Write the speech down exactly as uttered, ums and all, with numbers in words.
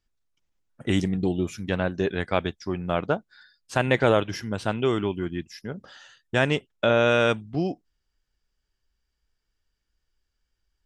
eğiliminde oluyorsun genelde rekabetçi oyunlarda. Sen ne kadar düşünmesen de öyle oluyor diye düşünüyorum. Yani e, bu